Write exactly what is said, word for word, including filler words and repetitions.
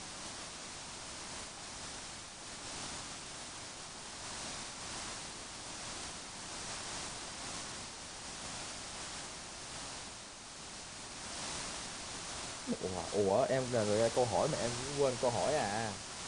Ủa, ủa em là người ra câu hỏi mà em cũng quên câu hỏi à.